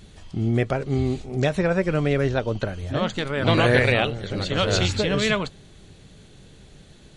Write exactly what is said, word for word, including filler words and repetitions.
Me, par- me hace gracia que no me llevéis la contraria, ¿eh? No, es que es real. No, no, que es real. Es una si, no, si, si no me hubiera gustado